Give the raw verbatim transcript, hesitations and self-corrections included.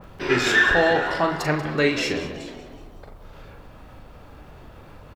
is called contemplation.